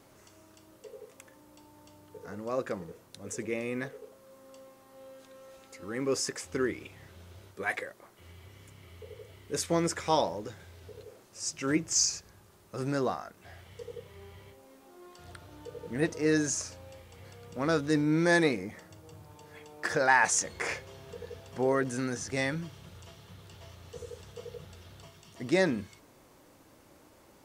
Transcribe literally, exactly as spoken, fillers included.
And welcome once again to Rainbow Six three Black Arrow. This one's called Streets of Milan. And it is one of the many classic boards in this game. Again,